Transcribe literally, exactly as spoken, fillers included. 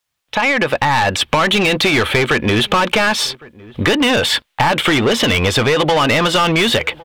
Tired of ads barging into your favorite news podcasts? Good news! Ad-free listening is available on Amazon Music.